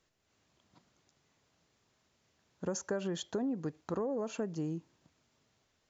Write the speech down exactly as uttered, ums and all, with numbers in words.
расскажи что нибудь про лошадей